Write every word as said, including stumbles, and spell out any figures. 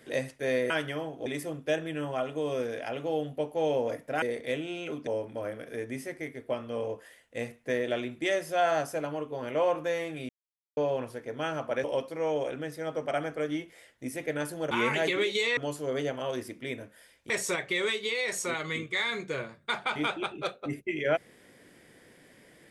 este año utiliza un término algo, algo un poco extraño. Él dice que, que cuando este, la limpieza hace el amor con el orden y no sé qué más, aparece otro, él menciona otro parámetro allí, dice que nace un hermano, qué belleza, un hermoso bebé llamado disciplina. Y, esa, qué belleza, y, me encanta. Y, y, y, y,